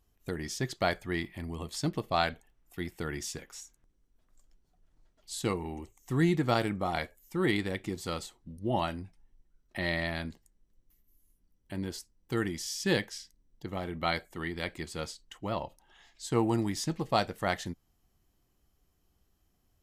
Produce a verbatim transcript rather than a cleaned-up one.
thirty-six by three, and we'll have simplified three thirty-sixths. So three divided by three, that gives us one, and, and this thirty-six divided by three, that gives us twelve. So when we simplify the fraction